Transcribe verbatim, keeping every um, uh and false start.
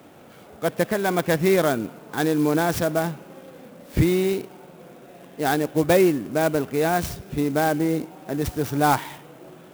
قد تكلم كثيرا عن المناسبة في يعني قبيل باب القياس في باب الاستصلاح.